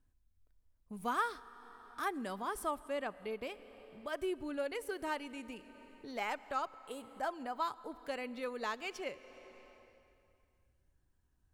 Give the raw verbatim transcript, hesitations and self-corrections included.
વાહ! આ નવા સોફ્ટવેર અપડેટે બધી ભૂલોને સુધારી દીધી. લેપટોપ એકદમ નવા ઉપકરણ જેવું લાગે છે!